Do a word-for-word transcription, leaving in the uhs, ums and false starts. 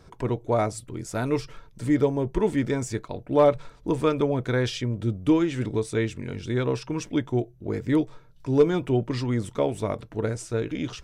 que parou quase dois anos devido a uma providência cautelar, levando a um acréscimo de dois vírgula seis milhões de euros, como explicou o edil, que lamentou o prejuízo causado por essa irresponsabilidade.